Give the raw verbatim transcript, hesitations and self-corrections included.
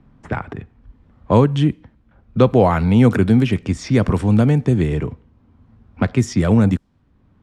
State. Oggi, dopo anni, io credo invece che sia profondamente vero, ma che sia una di